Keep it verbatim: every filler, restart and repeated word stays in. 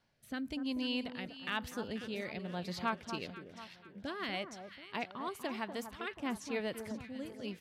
something you need, I'm absolutely here and would love to talk to you. But I also have this podcast here that's completely